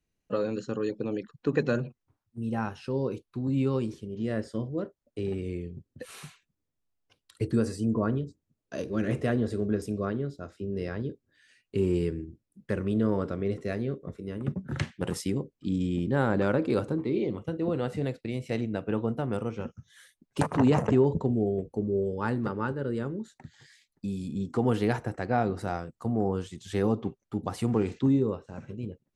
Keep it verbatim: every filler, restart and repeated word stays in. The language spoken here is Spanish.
para el desarrollo económico. ¿Tú qué tal? Mirá, yo estudio ingeniería de software. eh, estudio hace cinco años. Eh, bueno, este año se cumplen cinco años, a fin de año. Eh, termino también este año, a fin de año. Me recibo. Y nada, la verdad que bastante bien, bastante bueno. Ha sido una experiencia linda. Pero contame, Roger, ¿qué estudiaste vos como, como alma mater, digamos? ¿Y, y cómo llegaste hasta acá? O sea, ¿cómo ll- llegó tu, tu pasión por el estudio hasta Argentina?